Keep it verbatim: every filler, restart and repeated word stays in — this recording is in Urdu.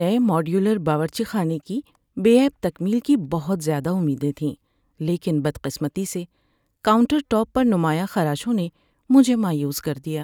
نئے ماڈیولر باورچی خانے کی بے عیب تکمیل کی بہت زیادہ امیدیں تھیں، لیکن بدقسمتی سے کاؤنٹر ٹاپ پر نمایاں خراشوں نے مجھے مایوس کر دیا۔